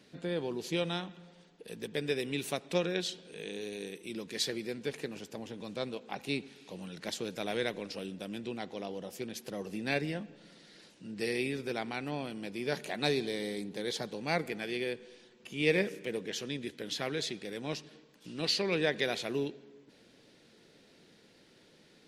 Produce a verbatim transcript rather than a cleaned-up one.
Evoluciona, eh, depende de mil factores eh, y lo que es evidente es que nos estamos encontrando aquí, como en el caso de Talavera, con su ayuntamiento, una colaboración extraordinaria de ir de la mano en medidas que a nadie le interesa tomar, que nadie quiere, pero que son indispensables si queremos no solo ya que la salud